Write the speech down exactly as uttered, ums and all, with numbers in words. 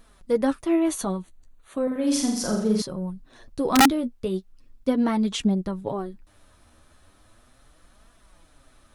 The doctor resolved, for reasons of his own, to undertake the management of all.